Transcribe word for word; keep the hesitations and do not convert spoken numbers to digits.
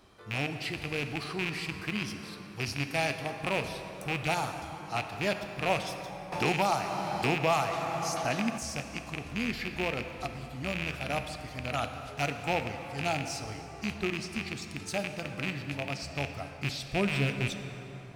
Но учитывая бушующий кризис, возникает вопрос, куда? Ответ прост. Дубай. Дубай – столица и крупнейший город Объединенных Арабских Эмиратов, торговый, финансовый и туристический центр Ближнего Востока. Используя